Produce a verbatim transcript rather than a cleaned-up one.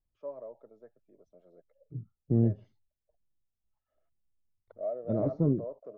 شهر اهو كده اذاكر فيه بس مش هذاكر. مم. ماشي. عارف انا انا حالة اصلا التوتر